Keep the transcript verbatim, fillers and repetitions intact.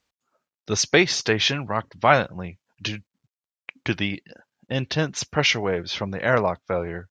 The space station rocked violently due to the intense pressure waves from the airlock failure.